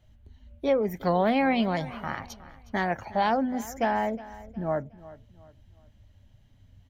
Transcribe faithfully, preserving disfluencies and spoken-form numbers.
It was glaringly hot, not a cloud in the sky, nor